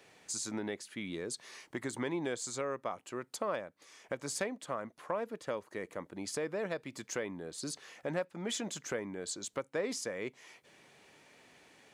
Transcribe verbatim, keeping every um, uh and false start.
in the next few years because many nurses are about to retire. At the same time, private healthcare companies say they're happy to train nurses and have permission to train nurses, but they say